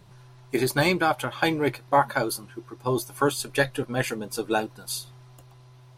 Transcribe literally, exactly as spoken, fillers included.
It is named after Heinrich Barkhausen, who proposed the first subjective measurements of loudness.